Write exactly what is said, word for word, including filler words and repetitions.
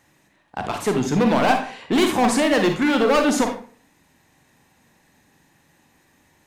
À partir de ce moment-là, les Français n'avaient plus le droit de s'en...